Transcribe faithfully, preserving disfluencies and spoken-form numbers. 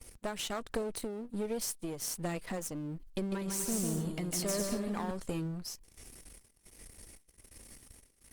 Thou shalt go to Eurystheus thy cousin, in Mycenae, and serve him in all things,